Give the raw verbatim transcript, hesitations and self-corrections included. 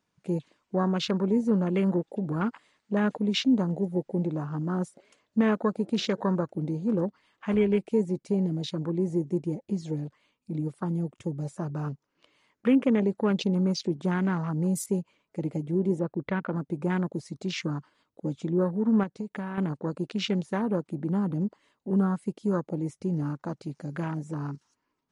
wa mashambulizi una lengo kubwa la kulishinda nguvu kundi la Hamas na kuhakikisha kwamba kundi hilo halielekezi tena mashambulizi dhidi ya Israel iliyofanya Oktoba saba. Blinken alikuwa nchini Misri jana Alhamisi katika juhudi za kutaka mapigano kusitishwa, kuachiliwa huru mateka na kuhakikisha msaada wa kibinadamu unawafikia wa Palestina katika Gaza.